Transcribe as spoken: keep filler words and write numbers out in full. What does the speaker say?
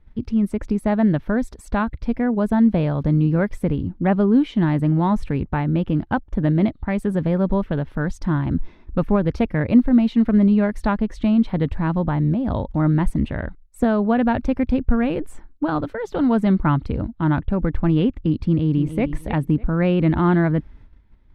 eighteen sixty-seven, the first stock ticker was unveiled in New York City, revolutionizing Wall Street by making up-to-the-minute prices available for the first time. Before the ticker, information from the New York Stock Exchange had to travel by mail or messenger. So what about ticker tape parades? Well, the first one was impromptu. On October twenty-eighth, eighteen eighty-six, as the parade in honor of the